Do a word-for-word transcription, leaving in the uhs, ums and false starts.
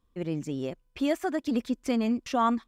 çevrildiği, piyasadaki likiditenin şu an